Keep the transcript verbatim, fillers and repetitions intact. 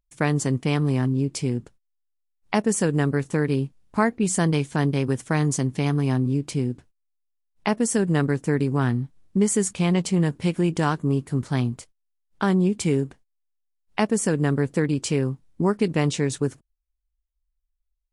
Friends and Family on YouTube. Episode number thirty, Part B, Sunday Fun Day with Friends and Family on YouTube. Episode number thirty-one, Missus Canatuna Piggly Dog Meat Complaint. On YouTube. Episode number thirty-two, Work Adventures with